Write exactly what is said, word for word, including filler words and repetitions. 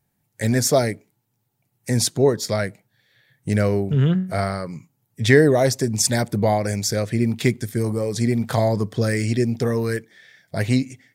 And it's like in sports, like, you know, mm-hmm. um, Jerry Rice didn't snap the ball to himself. He didn't kick the field goals. He didn't call the play. He didn't throw it. Like he